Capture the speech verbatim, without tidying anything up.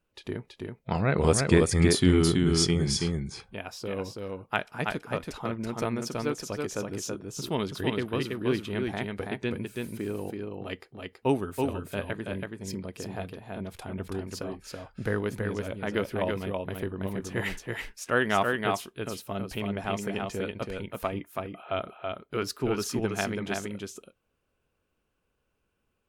to do to do. All right, well, let's, right, get, well, let's into, get into the scenes. The scenes. Yeah, so yeah, so I, I took I, a I took ton of notes on this episode because, like I said, like this, I said, this, this one was great. It was really jam packed, but it didn't it didn't feel feel like like overfilled. Everything everything seemed like it had enough time to breathe. So bear with bear with me. I go through all my favorite moments here. Starting off, starting off, it was fun painting the house. They get into a paint fight. Fight. It was cool to see them having just